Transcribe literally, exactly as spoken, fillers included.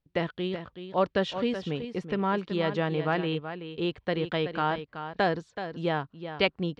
تحقیق اور تشخیص میں استعمال کیا جانے والے ایک طریقہ کار، طرز یا ٹیکنیک